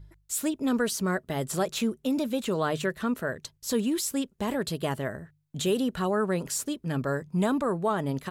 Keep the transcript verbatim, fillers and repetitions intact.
Sleep Number Smart Beds let you individualize your comfort so you sleep better together. J D Power ranks Sleep Number number one in